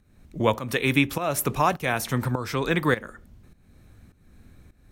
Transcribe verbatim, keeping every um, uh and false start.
Welcome to A V Plus, the podcast from Commercial Integrator.